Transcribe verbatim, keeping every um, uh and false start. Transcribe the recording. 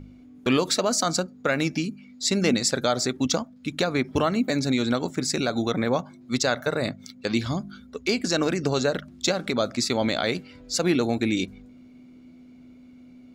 तो लोकसभा सांसद प्रणीति शिंदे ने सरकार से पूछा कि क्या वे पुरानी पेंशन योजना को फिर से लागू करने का विचार कर रहे हैं। यदि हाँ, तो एक जनवरी दो हज़ार चार के बाद की सेवा में आए सभी लोगों के लिए